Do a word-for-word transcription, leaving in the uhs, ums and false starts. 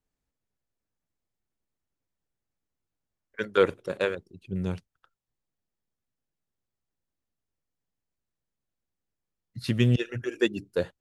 iki bin dörtte, evet, iki bin dört. iki bin yirmi birde gitti.